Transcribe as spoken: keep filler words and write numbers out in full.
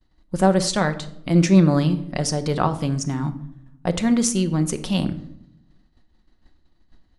Without a start, and dreamily, as I did all things now, I turned to see whence it came.